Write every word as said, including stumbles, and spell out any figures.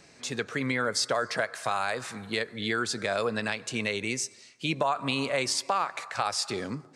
to the premiere of Star Trek five years ago in the nineteen eighties. He bought me a Spock costume